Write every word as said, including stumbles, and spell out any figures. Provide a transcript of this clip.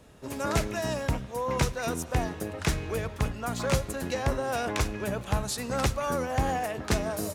Nothing holds us back. We're putting our show together. We're polishing up our act.